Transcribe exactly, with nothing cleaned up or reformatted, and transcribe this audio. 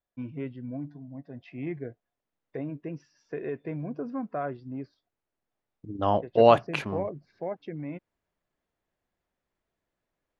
em rede muito, muito antiga, tem, tem, tem muitas vantagens nisso. Não, Eu te aconselho ótimo. for- fortemente